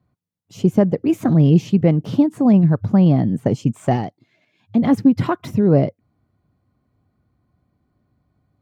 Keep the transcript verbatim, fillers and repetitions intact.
she said that recently she'd been canceling her plans that she'd set. And as we talked through it,